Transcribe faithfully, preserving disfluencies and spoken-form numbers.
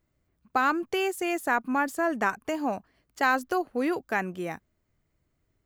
Pump ᱛᱮ ᱥᱮ submersible ᱫᱟᱜ ᱛᱮᱦᱚᱸ ᱪᱟᱥ ᱫᱚ ᱦᱩᱭᱩᱜ ᱠᱟᱱ ᱜᱮᱭᱟ ᱾